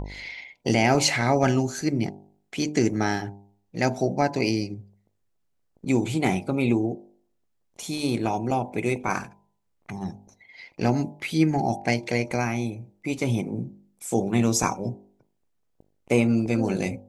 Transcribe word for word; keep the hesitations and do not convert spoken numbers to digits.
แล้วเช้าวันรุ่งขึ้นเนี่ยพี่ตื่นมาแล้วพบว่าตัวเองอยู่ที่ไหนก็ไม่รู้ที่ล้อมรอบไปด้วยป่าอ่าแล้วพี่มองออกไปไกลๆพี่จะเห็นฝูงไดโนเสาร์เต็มไปอืมหมดเลย